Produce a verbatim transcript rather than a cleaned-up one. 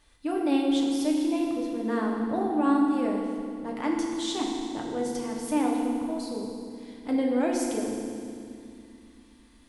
Your name shall circulate with renown all round the earth, like unto the ship that was to have sailed from Corsor, and in Roeskilde.